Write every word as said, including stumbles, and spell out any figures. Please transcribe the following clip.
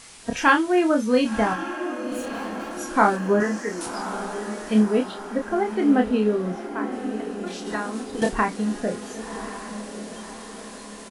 A tramway was laid down, cardboard routes, in which the collected material was packed and pushed down to the packing place.